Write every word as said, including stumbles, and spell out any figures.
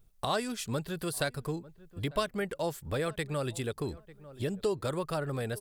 ఆయుష్ మంత్రిత్వ శాఖకు, department of బయోటెక్నాలజీలకు ఎంతో గర్వకారణమైన